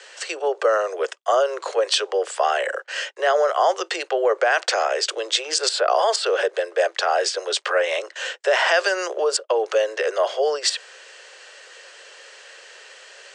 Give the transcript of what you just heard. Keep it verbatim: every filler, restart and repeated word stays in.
he will burn with unquenchable fire. Now when all the people were baptized, when Jesus also had been baptized and was praying, the heaven was opened and the Holy Spirit